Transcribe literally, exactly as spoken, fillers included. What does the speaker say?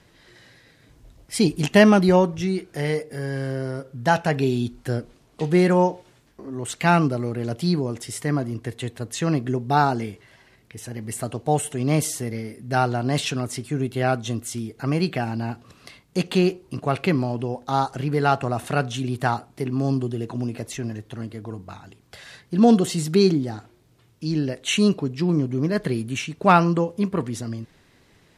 Sì, il tema di oggi è eh, Datagate, ovvero lo scandalo relativo al sistema di intercettazione globale che sarebbe stato posto in essere dalla National Security Agency americana e che in qualche modo ha rivelato la fragilità del mondo delle comunicazioni elettroniche globali. Il mondo si sveglia il cinque giugno duemilatredici quando improvvisamente